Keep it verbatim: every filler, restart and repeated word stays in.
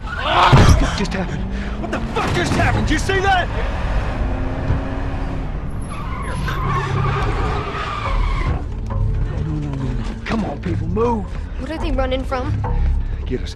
What just happened? What the fuck just happened? Did you see that? Here. No, no, no, no. Come on, people, move. What are they running from? Get us